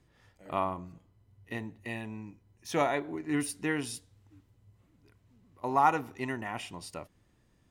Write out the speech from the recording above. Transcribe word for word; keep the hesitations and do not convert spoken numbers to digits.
Um, and and so I, there's there's a lot of international stuff.